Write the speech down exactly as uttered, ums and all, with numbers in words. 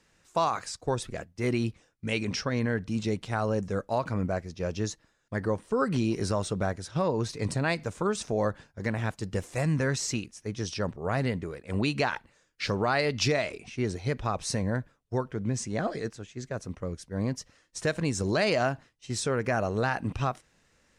Fox, of course, we got Diddy, Meghan Trainor, D J Khaled. They're all coming back as judges. My girl Fergie is also back as host. And tonight, the first four are going to have to defend their seats. They just jump right into it. And we got Shariah J. She is a hip-hop singer, worked with Missy Elliott, so she's got some pro experience. Stephanie Zelaya, she's sort of got a Latin pop.